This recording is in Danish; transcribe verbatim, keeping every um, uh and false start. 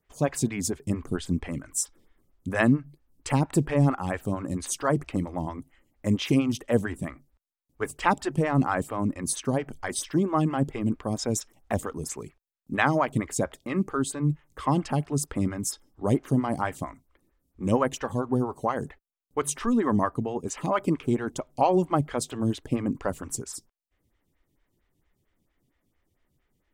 complexities of in-person payments. Then, Tap to Pay on iPhone and Stripe came along and changed everything. With Tap to Pay on iPhone and Stripe, I streamlined my payment process effortlessly. Now I can accept in-person, contactless payments right from my iPhone. No extra hardware required. What's truly remarkable is how I can cater to all of my customers' payment preferences.